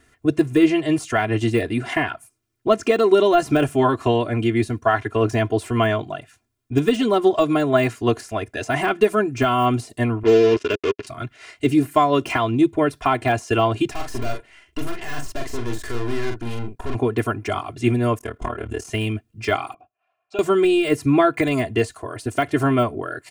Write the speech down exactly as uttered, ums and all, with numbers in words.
with the vision and strategy that you have. Let's get a little less metaphorical and give you some practical examples from my own life. The vision level of my life looks like this. I have different jobs and roles that I focus on. If you follow Cal Newport's podcast at all, he talks about different aspects of his career being quote-unquote different jobs, even though if they're part of the same job. So for me, it's marketing at Discourse, effective remote work,